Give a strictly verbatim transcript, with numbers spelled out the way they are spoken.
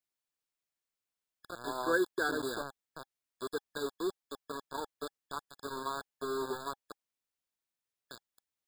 Great guy.